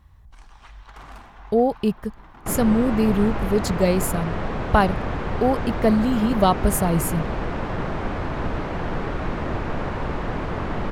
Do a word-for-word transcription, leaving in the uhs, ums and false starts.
ਉਹ ਇੱਕ ਸਮੂਹ ਦੇ ਰੂਪ ਵਿੱਚ ਗਏ ਸਨ, ਪਰ ਉਹ ਇਕੱਲੀ ਹੀ ਵਾਪਸ ਆਈ ਸੀ।